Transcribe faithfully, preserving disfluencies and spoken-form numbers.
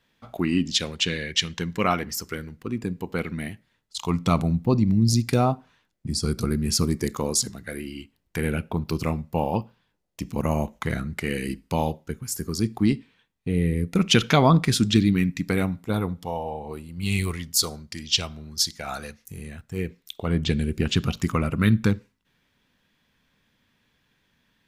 qui diciamo c'è, c'è un temporale, mi sto prendendo un po' di tempo per me, ascoltavo un po' di musica, di solito le mie solite cose, magari te le racconto tra un po', tipo rock e anche hip hop e queste cose qui, e, però cercavo anche suggerimenti per ampliare un po' i miei orizzonti, diciamo, musicale. E a te quale genere piace particolarmente?